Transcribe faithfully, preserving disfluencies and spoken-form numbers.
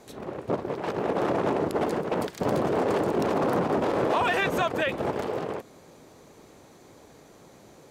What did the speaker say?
Oh, I hit something!